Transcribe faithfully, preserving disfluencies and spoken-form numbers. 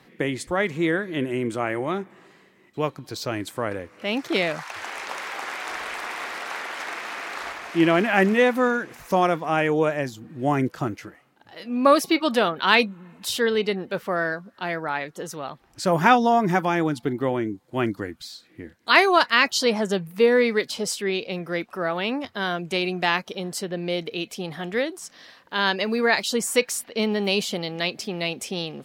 based right here in Ames, Iowa. Welcome to Science Friday. Thank you. You know, I, I never thought of Iowa as wine country. Most people don't. I surely didn't before I arrived as well. So how long have Iowans been growing wine grapes here? Iowa actually has a very rich history in grape growing, um, dating back into the mid eighteen hundreds. Um, and we were actually sixth in the nation in nineteen nineteen